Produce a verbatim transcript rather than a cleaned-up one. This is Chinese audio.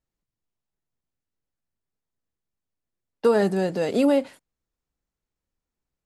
对对对，因为